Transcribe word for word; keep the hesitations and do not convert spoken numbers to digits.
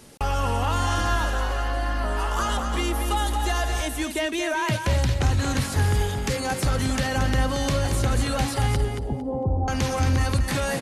I'll be fucked up if you can't be right. Yeah. I do the same thing I told you that I never would. I told you I changed. I knew I never could.